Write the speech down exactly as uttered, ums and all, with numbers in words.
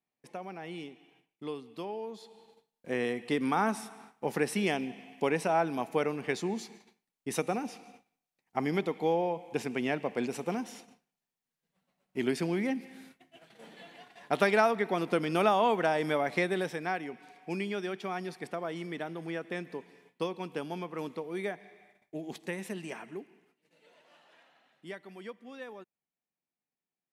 estaban ahí, los dos eh, que más ofrecían por esa alma fueron Jesús y Satanás. A mí me tocó desempeñar el papel de Satanás y lo hice muy bien. A tal grado que cuando terminó la obra y me bajé del escenario, un niño de ocho años que estaba ahí mirando muy atento, todo con temor, me preguntó: oiga, ¿usted es el diablo? Y ya como yo pude